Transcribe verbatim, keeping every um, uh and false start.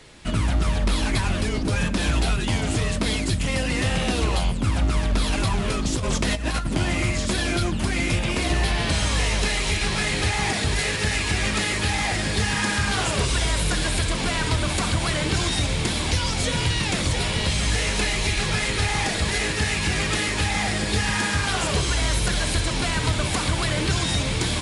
I got a new plan now, gonna use this beat to kill you. I don't look so scared, that please to breathe you. Do you think you can beat me? Do you think you can beat me? No! Stupid ass sucker, such a bad motherfucker with a Uzi. Go James! Do you think you can beat me? Do you think you can beat me? No! Stupid ass sucker, such a bad motherfucker with a Uzi.